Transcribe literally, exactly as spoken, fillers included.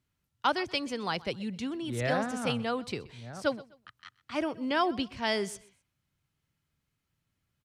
other things in life that you do need yeah. skills to say no to. Yep. So I don't know, because